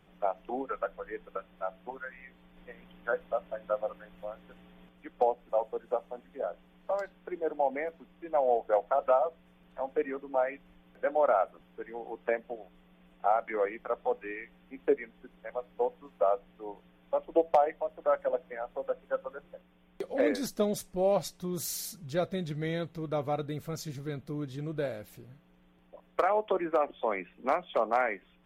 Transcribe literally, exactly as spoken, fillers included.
assinatura, da colheita da assinatura, e quem já está saindo da vara da infância de posse da autorização de viagem. Então, esse primeiro momento, se não houver o cadastro, é um período mais demorado, seria o tempo hábil aí para poder inserir no sistema todos os dados, do, tanto do pai quanto daquela criança ou daquele adolescente. Onde é. estão os postos de atendimento da Vara da Infância e Juventude no D F? Para autorizações nacionais,